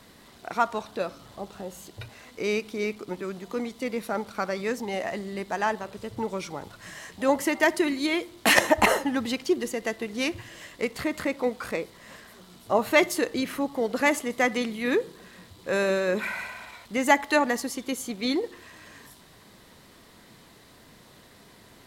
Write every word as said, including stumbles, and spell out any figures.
rapporteur en principe, et qui est du comité des femmes travailleuses, mais elle n'est pas là, elle va peut-être nous rejoindre. Donc cet atelier, l'objectif de cet atelier est très très concret. En fait, il faut qu'on dresse l'état des lieux euh, des acteurs de la société civile,